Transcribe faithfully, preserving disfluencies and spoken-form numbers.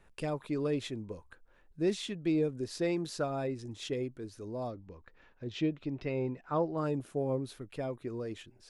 calculation book. This should be of the same size and shape as the logbook and should contain outline forms for calculations.